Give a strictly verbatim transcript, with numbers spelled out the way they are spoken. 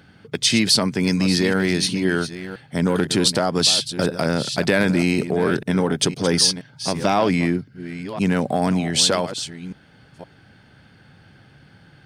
achieve something in these areas here in order to establish an identity or in order to place a value, you know, on yourself.